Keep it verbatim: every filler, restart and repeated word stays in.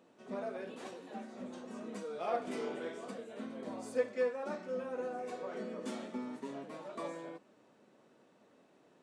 Para ver, aquí se queda la clara.